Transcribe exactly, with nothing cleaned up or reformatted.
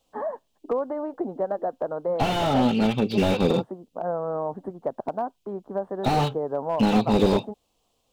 ゴールデンウィークに行かなかったので、ああ、なるほど、なるほど。過ぎ、あの、過ぎちゃったかなっていう気はするんですけれども、なるほど。